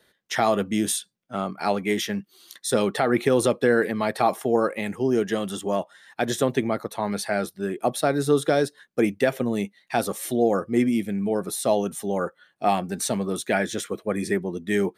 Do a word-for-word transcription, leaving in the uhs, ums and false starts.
child abuse um, allegation. So Tyreek Hill's up there in my top four, and Julio Jones as well. I just don't think Michael Thomas has the upside as those guys, but he definitely has a floor, maybe even more of a solid floor um, than some of those guys, just with what he's able to do.